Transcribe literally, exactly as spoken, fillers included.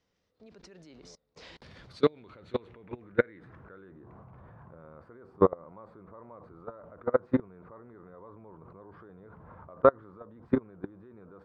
не подтвердились. В целом бы хотелось поблагодарить, коллеги, средства массовой информации за оперативное информирование о возможных нарушениях, а также за объективное доведение до